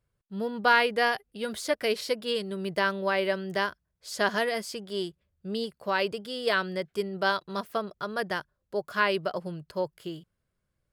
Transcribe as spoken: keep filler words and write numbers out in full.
ꯃꯨꯝꯕꯥꯏꯗ ꯌꯨꯝꯁꯀꯩꯁꯒꯤ ꯅꯨꯃꯤꯗꯥꯡꯋꯥꯏꯔꯝꯗ ꯁꯍꯔ ꯑꯁꯤꯒꯤ ꯃꯤ ꯈ꯭ꯋꯥꯏꯗꯒꯤ ꯌꯥꯝꯅ ꯇꯤꯟꯕ ꯃꯐꯝ ꯑꯃꯗ ꯄꯣꯈꯥꯏꯕ ꯑꯍꯨꯝ ꯊꯣꯛꯈꯤ꯫